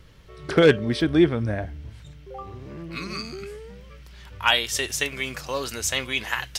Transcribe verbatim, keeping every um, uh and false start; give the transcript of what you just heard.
Good. We should leave him there. Mm. I say the same green clothes and the same green hat.